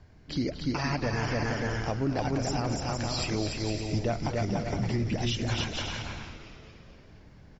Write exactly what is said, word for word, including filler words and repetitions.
ke adana abin da aka samu aka siyo idan aka yi girbi a shekara.